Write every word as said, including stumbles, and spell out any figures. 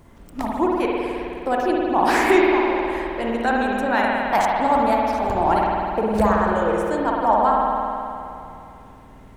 หมอพูดผิดตัวที่หมอให้เป็นวิตามินใช่ไหมแต่รอบนี้ของหมอเนี่ยเป็นยาเลยซึ่งรับรองว่า